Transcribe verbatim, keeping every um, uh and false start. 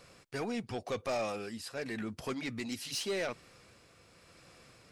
Ben oui, pourquoi pas, Israël est le premier bénéficiaire